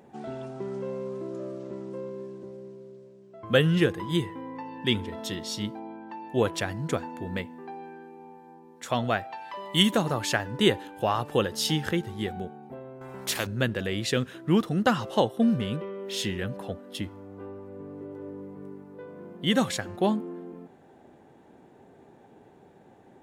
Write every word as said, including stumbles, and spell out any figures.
闷热的夜令人窒息，我辗转不寐。窗外一道道闪电划破了漆黑的夜幕，沉闷的雷声如同大炮轰鸣，使人恐惧。一道闪光